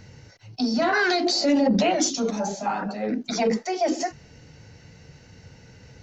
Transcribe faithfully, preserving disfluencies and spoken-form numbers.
Я не чи не дим, щоб гасати, як ти єси